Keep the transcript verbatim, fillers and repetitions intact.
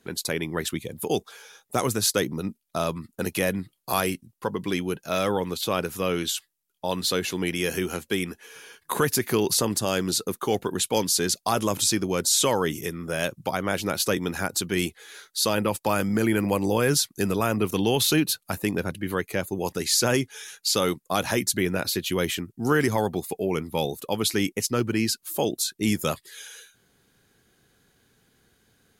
entertaining race weekend for all. That was their statement. Um, and again, I probably would err on the side of those on social media who have been critical sometimes of corporate responses. I'd love to see the word sorry in there, but I imagine that statement had to be signed off by a million and one lawyers in the land of the lawsuit. I think they've had to be very careful what they say. So I'd hate to be in that situation. Really horrible for all involved. Obviously, it's nobody's fault either.